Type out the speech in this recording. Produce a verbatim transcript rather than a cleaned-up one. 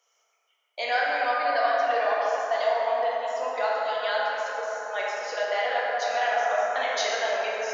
Enorme immobile davanti ai loro occhi si stagliava un mondo altissimo più alto di ogni altro che si fosse mai visto sulla terra, e la cui cima era nascosta nel cielo da nuvoli